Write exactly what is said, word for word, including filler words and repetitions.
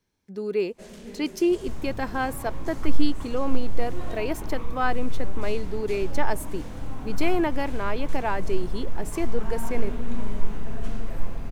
दूरे ट्रिची इत्यतः सप्ततिः किलोमीटर् त्रयश्चत्वारिंशत् मैल् दूरे च अस्ति। विजयनगर् नायकराजैः अस्य दुर्गस्य निर्माणं कृतम्।